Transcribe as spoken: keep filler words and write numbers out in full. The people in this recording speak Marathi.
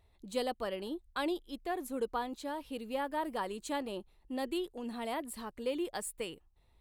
जलपर्णी आणि इतर झुडपांच्या हिरव्यागार गालिच्याने नदी उन्हाळ्यात झाकलेली असते.